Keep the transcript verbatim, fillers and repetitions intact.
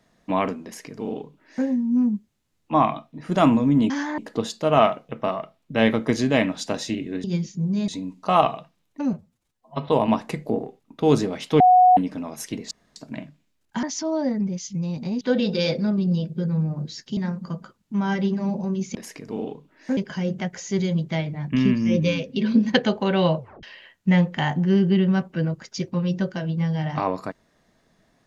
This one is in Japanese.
もあるんですけど、うんうん。まあ、普段飲みにああ、行くとしたら、やっぱ大学時代の親しい友いいですね。人か、うん。あとはまあ結構当時は一人で行くのが好きでしたね。あ、そうなんですね。え、一人で飲みに行くのも好きなんか、か周りのお店ですけど、で開拓するみたいなうんうんう気概でん。いろんなところを、なんか Google マップの口コミとか見ながらあ、わかり